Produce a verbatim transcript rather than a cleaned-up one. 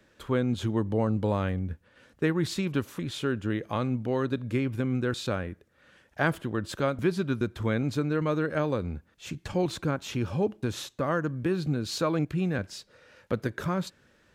twins who were born blind. They received a free surgery on board that gave them their sight. Afterward, Scott visited the twins and their mother, Ellen. She told Scott she hoped to start a business selling peanuts, but the cost